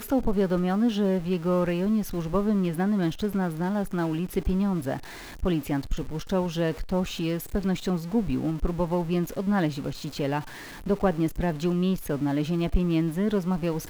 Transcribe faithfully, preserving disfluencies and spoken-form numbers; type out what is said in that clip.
Został powiadomiony, że w jego rejonie służbowym nieznany mężczyzna znalazł na ulicy pieniądze. Policjant przypuszczał, że ktoś je z pewnością zgubił, próbował więc odnaleźć właściciela. Dokładnie sprawdził miejsce odnalezienia pieniędzy, rozmawiał z